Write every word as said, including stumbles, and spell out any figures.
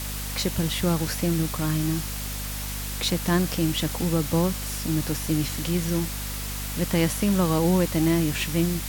כשפלשו הרוסים לאוקראינה, כשטנקים שקעו בבוץ ומטוסים הפגיזו, וטייסים לא ראו את עיני היושבים